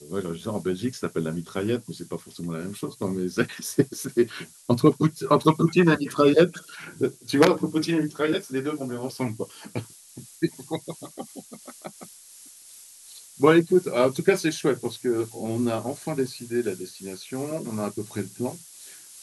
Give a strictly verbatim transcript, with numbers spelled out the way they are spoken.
Ouais, je sais, en Belgique, ça s'appelle la mitraillette, mais c'est pas forcément la même chose, quoi. Mais c'est, c'est, c'est- Entre, Pout- entre Poutine et mitraillette, euh, tu vois, entre Poutine et mitraillette, les deux vont bien ensemble, quoi. Bon, écoute, en tout cas, c'est chouette parce que on a enfin décidé la destination, on a à peu près le plan.